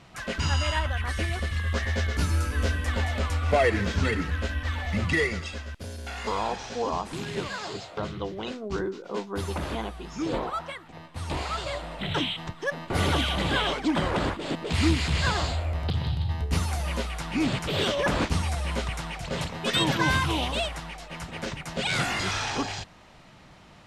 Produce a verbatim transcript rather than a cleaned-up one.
Fighters ready. Engage. For all four auspicious from the wing root over the canopy sill.